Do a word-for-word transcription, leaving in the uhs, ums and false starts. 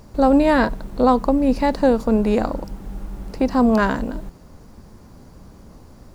แล้วเนี่ยเราก็มีแค่เธอคนเดียวที่ทำงานอะ